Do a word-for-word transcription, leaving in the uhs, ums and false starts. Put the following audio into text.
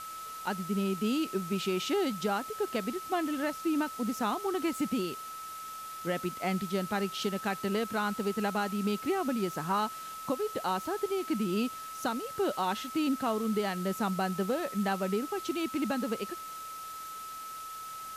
අද දිනේදී විශේෂ ජාතික කැබිනට් මණ්ඩල රැස්වීමක් උදෙසා මුණ ගැසිති. රැපිඩ් ඇන්ටිජන් පරීක්ෂණ කට්ටල ප්‍රාන්ත වෙත ලබා දීමේ ක්‍රියාවලිය සහ කොවිඩ් ආසාදනයකදී සමීප ආශ්‍රිතයින් කවුරුන්ද යන්න සම්බන්ධව නව නිර්වචනය පිළිබඳව එක